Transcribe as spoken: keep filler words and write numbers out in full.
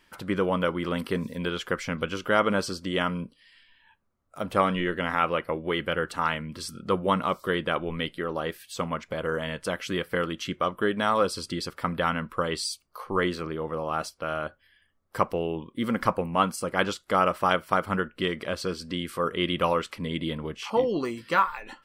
to be the one that we link in, in the description, but just grab an S S D. I'm, I'm telling you, you're going to have like a way better time. This is the one upgrade that will make your life so much better. And it's actually a fairly cheap upgrade now. S S Ds have come down in price crazily over the last uh, couple, even a couple months. Like I just got a five, five hundred gig S S D for eighty dollars Canadian, which... Holy God.